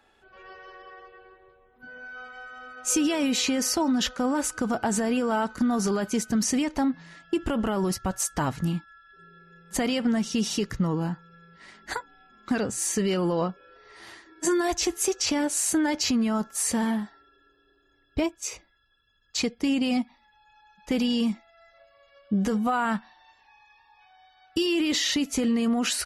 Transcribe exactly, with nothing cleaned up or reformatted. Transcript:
Сияющее солнышко ласково озарило окно золотистым светом и пробралось под ставни. Царевна хихикнула. «Ха, рассвело. Значит, сейчас начнется. Пять, четыре, три, два...» И решительный мужской